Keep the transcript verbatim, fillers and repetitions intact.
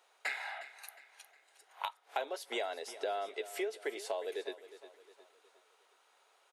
I must be honest, um, it feels pretty solid. It,